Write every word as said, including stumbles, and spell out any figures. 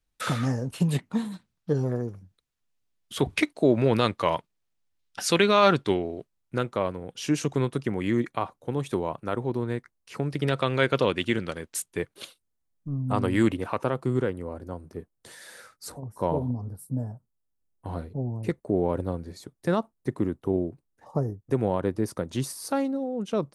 かね。ええ、そう、結構もうなんか、それがあると、なんかあの、就職の時も言う、あ、この人は、なるほどね、基本的な考え方はできるんだね、っつって、うあの、ん。有利に働くぐらいにはあれなんで、そっあ、そうか、なんですね。はい。はい。結構あれなんですよ。ってなってくると、はい。でもあれですか、実際の、じゃあ